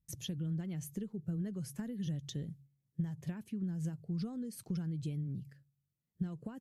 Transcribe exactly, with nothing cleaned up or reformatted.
Z przeglądania strychu pełnego starych rzeczy natrafił na zakurzony skórzany dziennik. Na okładce